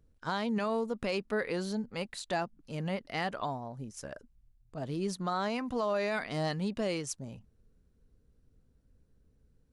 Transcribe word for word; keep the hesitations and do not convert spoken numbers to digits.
I know the paper isn't mixed up in it at all, he said, but he's my employer and he pays me.